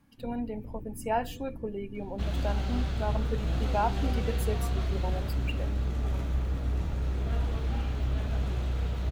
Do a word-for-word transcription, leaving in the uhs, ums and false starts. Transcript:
Einrichtungen dem Provinzialschulkollegium unterstanden, waren für die privaten die Bezirksregierungen zuständig.